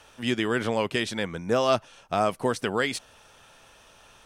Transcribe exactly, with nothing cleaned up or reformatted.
View the original location in Manila. Uh, of course, the race